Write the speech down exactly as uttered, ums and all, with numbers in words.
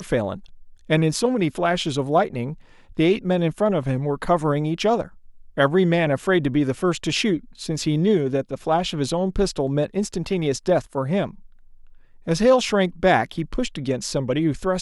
failing. And in so many flashes of lightning, the eight men in front of him were covering each other, every man afraid to be the first to shoot, since he knew that the flash of his own pistol meant instantaneous death for him. As Hale shrank back, he pushed against somebody who thrust